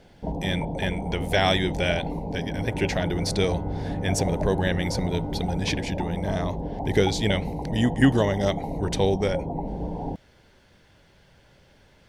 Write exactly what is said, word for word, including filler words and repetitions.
and and the value of that that I think you're trying to instill in some of the programming, some of the some of the initiatives you're doing now. Because, you know, you you growing up were told that